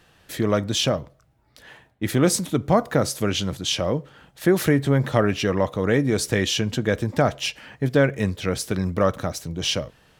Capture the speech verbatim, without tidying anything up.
if you like the show. If you listen to the podcast version of the show, feel free to encourage your local radio station to get in touch if they're interested in broadcasting the show.